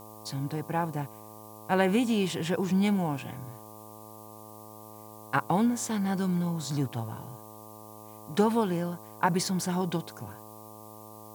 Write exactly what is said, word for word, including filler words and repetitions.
Som, to je pravda, ale vidíš, že už nemôžem. A on sa nado mnou zľutoval. Dovolil, aby som sa ho dotkla.